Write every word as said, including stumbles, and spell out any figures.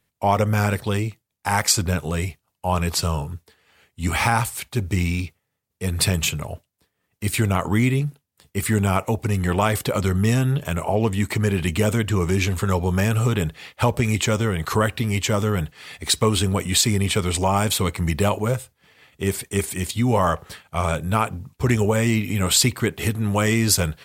automatically, accidentally, on its own. You have to be intentional. If you're not reading, if you're not opening your life to other men and all of you committed together to a vision for noble manhood and helping each other and correcting each other and exposing what you see in each other's lives so it can be dealt with, if if if you are uh, not putting away, you know, secret hidden ways and